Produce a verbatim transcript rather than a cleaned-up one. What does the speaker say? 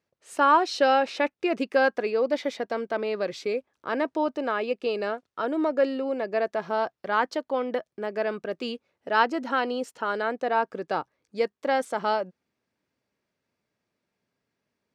सा.श. षष्ट्यधिक त्रयोदशशतं तमे वर्षे अनपोत नायकेन अनुमगल्लु नगरतः राचकोण्ड नगरं प्रति राजधानी स्थानान्तरा कृता, यत्र सः